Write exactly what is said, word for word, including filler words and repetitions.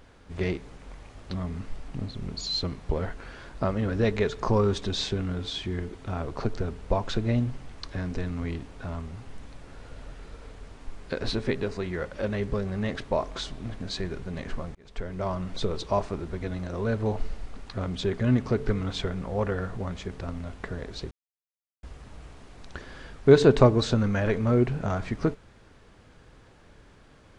gate. Um, it's simpler. Um, anyway, that gets closed as soon as you uh, click the box again, and then we um, it's effectively you're enabling the next box. You can see that the next one gets turned on, so it's off at the beginning of the level. Um, so you can only click them in a certain order once you've done the correct sequence. We also toggle cinematic mode. Uh, if you click